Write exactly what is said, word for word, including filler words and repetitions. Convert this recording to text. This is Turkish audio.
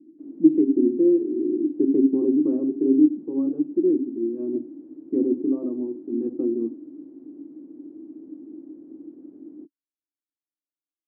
bir şekilde işte teknoloji bayağı bu süreci kolaylaştırıyor gibi. Yani görüntülü arama olsun, mesaj olsun.